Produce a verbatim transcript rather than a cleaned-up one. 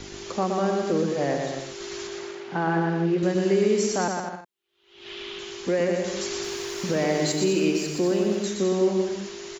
common to have unevenly sized breasts when she is going through